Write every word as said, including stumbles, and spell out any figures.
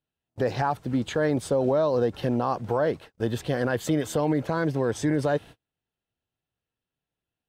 They have to be trained so well they cannot break. They just can't. And I've seen it so many times where as soon as I